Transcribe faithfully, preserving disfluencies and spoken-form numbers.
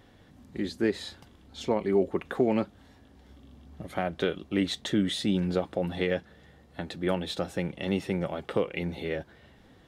is this slightly awkward corner. I've had at least two scenes up on here, and to be honest I think anything that I put in here